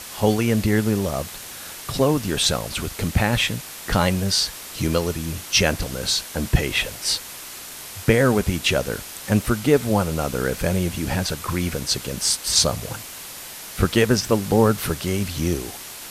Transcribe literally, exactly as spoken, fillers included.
holy and dearly loved, clothe yourselves with compassion, kindness, humility, gentleness, and patience. Bear with each other, and forgive one another if any of you has a grievance against someone. Forgive as the Lord forgave you.